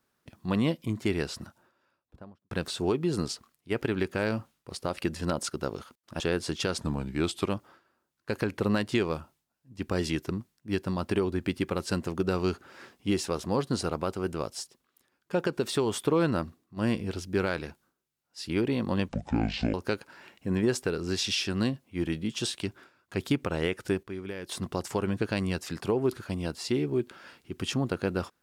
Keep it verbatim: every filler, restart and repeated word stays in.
Мне интересно, потому что, например, в свой бизнес я привлекаю поставки двенадцать годовых. Получается частному инвестору как альтернатива депозитам, где там от трёх до пяти процентов годовых, есть возможность зарабатывать двадцать. Как это все устроено, мы и разбирали с Юрием. Он мне показал, как инвесторы защищены юридически, какие проекты появляются на платформе, как они отфильтровывают, как они отсеивают и почему такая доходность.